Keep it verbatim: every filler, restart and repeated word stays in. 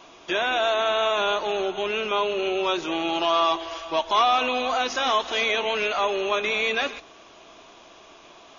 جاءوا ظلما وزورا وقالوا أساطير الأولين